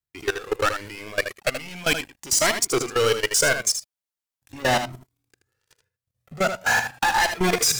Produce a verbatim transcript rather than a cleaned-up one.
hear O'Brien being like, I mean, like, the science doesn't really make sense. Yeah. But, I, I, like,